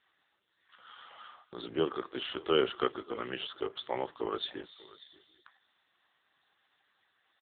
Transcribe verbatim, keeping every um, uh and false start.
Сбер, как ты считаешь, как экономическая обстановка в России?